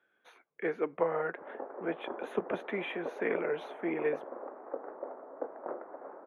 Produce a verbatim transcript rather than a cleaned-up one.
is a bird which superstitious sailors feel is